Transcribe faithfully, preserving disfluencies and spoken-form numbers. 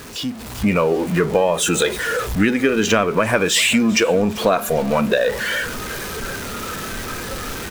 keep, you know, your boss who's like really good at his job, it might have his huge own platform one day.